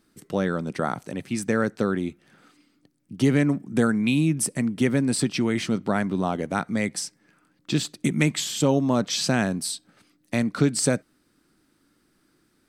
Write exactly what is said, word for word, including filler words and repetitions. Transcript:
player in the draft. And if he's there at thirty, given their needs and given the situation with Brian Bulaga, that makes just, it makes so much sense and could set